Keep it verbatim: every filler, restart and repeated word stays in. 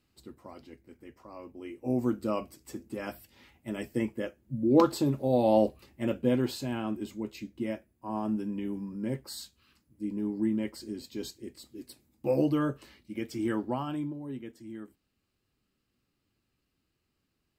project that they probably overdubbed to death. And I think that warts and all and a better sound is what you get on the new mix. The new remix is just, it's it's bolder. You get to hear Ronnie more. You get to hear